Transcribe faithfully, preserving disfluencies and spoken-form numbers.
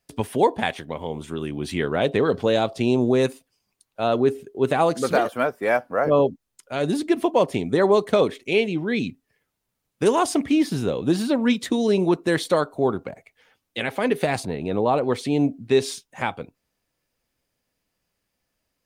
before Patrick Mahomes really was here, right? They were a playoff team with uh, with with Alex with Smith. Alex Smith, yeah, right. So uh, this is a good football team. They're well coached. Andy Reid. They lost some pieces though. This is a retooling with their star quarterback, and I find it fascinating. And a lot of we're seeing this happen.